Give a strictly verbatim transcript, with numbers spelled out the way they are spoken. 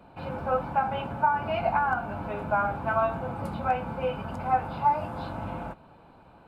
Still stand being provided, and the food bar is now open, situated in coach H.